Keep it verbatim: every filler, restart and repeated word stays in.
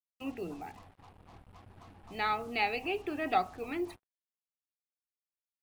toolbar. Now navigate to the Documents